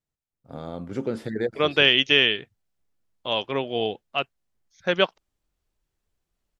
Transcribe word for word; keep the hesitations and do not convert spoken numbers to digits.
아, 무조건 세일해, 사실. 그런데 이제, 어, 그러고, 아, 새벽